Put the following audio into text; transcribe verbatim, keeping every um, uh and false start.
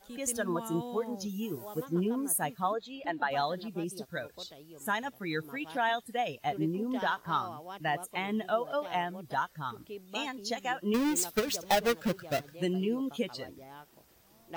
Focused on what's important to you with Noom's psychology and biology-based approach. Sign up for your free trial today at Noom dot com. That's N O O M dot com. And check out Noom's first ever cookbook, The Noom Kitchen.